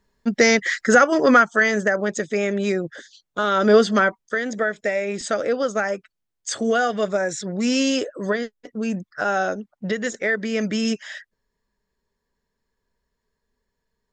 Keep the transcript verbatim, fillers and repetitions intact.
something because I went with my friends that went to FAMU. Um, it was my friend's birthday, so it was like twelve of us. We rent we uh did this Airbnb